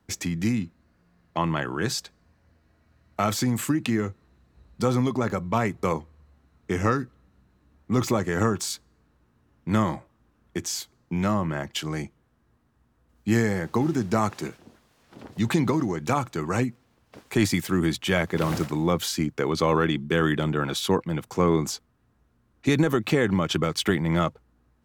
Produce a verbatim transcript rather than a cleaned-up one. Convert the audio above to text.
S T D on my wrist? I've seen freakier. Doesn't look like a bite, though. It hurt? Looks like it hurts. No, it's numb, actually. Yeah, go to the doctor. You can go to a doctor, right? Casey threw his jacket onto the love seat that was already buried under an assortment of clothes. He had never cared much about straightening up.